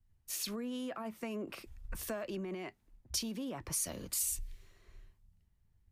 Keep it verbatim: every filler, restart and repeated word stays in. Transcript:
three, I think, thirty-minute T V episodes.